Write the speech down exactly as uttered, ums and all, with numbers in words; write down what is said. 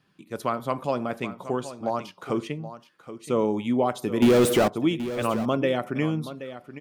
That's why I'm, so I'm calling my thing course launch coaching. So you watch the videos throughout the week, and on Monday afternoons,